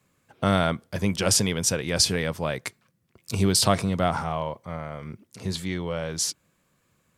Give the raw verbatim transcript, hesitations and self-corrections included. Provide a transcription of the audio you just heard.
um, I think Justin even said it yesterday of like, he was talking about how um, his view was